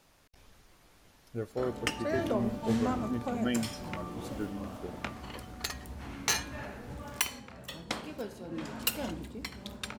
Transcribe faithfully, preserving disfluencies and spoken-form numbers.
Therefore, participation over its remains are considered non-fair. 찍기가 있었는데 찍기 안 되지?